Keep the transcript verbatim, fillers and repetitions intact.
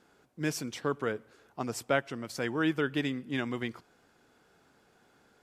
misinterpret on the spectrum of say, we're either getting, you know, moving